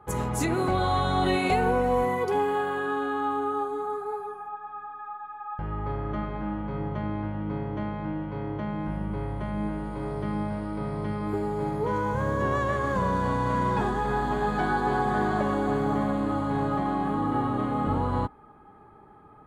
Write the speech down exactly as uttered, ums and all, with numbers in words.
to hold you down.